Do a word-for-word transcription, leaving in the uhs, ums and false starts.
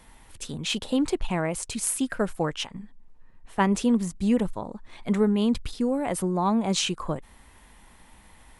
She came to Paris to seek her fortune. Fantine was beautiful and remained pure as long as she could.